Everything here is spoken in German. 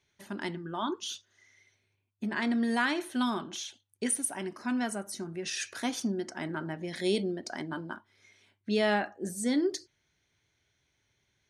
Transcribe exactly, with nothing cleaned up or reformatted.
von einem Launch. In einem Live-Launch ist es eine Konversation. Wir sprechen miteinander, wir reden miteinander. Wir sind